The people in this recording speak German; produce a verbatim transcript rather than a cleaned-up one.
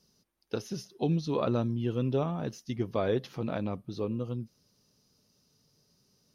Das ist umso alarmierender, als die Gewalt von einer besonderen